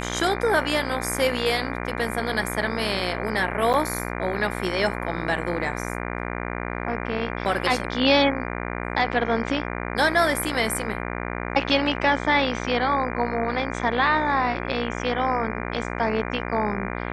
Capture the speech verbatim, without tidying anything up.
Yo todavía no sé bien, estoy pensando en hacerme un arroz o unos fideos con verduras. Ok. Porque ya... Aquí en... Ay, perdón, sí. No, no, decime, decime. Aquí en mi casa hicieron como una ensalada e hicieron espagueti con